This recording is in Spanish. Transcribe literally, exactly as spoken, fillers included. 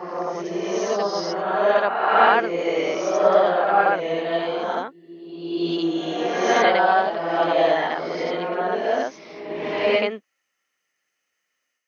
como se dice, como de la otra parte, esto de la otra parte de la realidad, y tenemos la capacidad de las cuestiones climáticas, gente